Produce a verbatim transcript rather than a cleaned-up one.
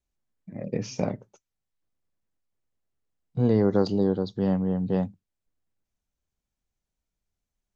Exacto. Libros, libros, bien, bien, bien.